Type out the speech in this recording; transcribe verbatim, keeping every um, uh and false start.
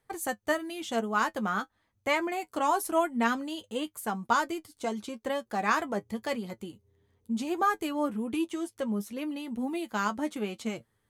સત્તરની શરૂઆતમાં, તેમણે ક્રોસરોડ નામની એક સંપાદિત ચલચિત્ર કરારબદ્ધ કરી હતી, જેમાં તેઓ રૂઢિચુસ્ત મુસ્લિમની ભૂમિકા ભજવે છે.